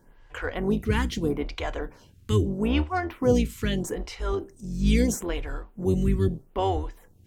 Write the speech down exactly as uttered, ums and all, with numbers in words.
and we graduated together, but we weren't really friends until years later when we were both